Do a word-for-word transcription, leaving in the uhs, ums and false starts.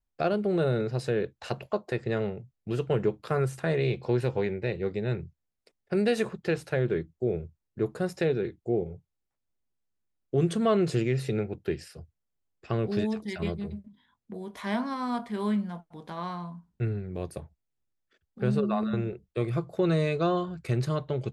다른 동네는 사실 다 똑같아. 그냥 무조건 료칸 스타일이 거기서 거긴데 여기는 현대식 호텔 스타일도 있고 료칸 스타일도 있고 온천만 즐길 수 있는 곳도 있어. 방을 굳이 오, 잡지 되게 않아도. 뭐 다양화되어 있나 보다. 음, 맞아. 그래서 오, 나는 여기 하코네가 괜찮았던 곳